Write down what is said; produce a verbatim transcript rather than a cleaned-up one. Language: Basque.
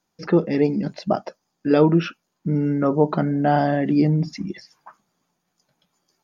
Urezko ereinotz bat, Laurus nobocanariensis.